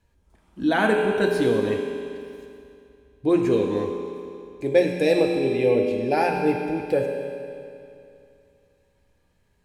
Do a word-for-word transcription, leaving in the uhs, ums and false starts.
La reputazione. Buongiorno, che bel tema quello di oggi, la reputazione.